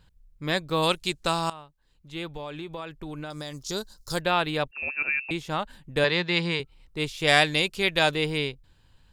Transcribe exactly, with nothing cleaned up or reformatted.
में गौर कीता हा जे वालीबाल टूर्नामैंट च खढारी अपनी मर्जी शा डरे दे हे ते शैल नेईं खेढा दे हे।